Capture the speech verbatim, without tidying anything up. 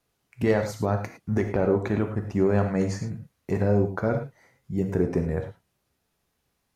Gernsback declaró que el objetivo de Amazing era educar y entretener.